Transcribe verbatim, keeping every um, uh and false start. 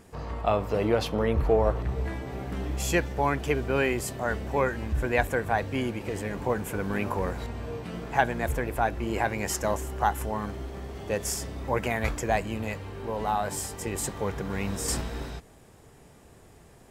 of the U S Marine Corps. Shipborne capabilities are important for the F thirty-five B because they're important for the Marine Corps. Having the F thirty-five B, having a stealth platform that's organic to that unit will allow us to support the Marines.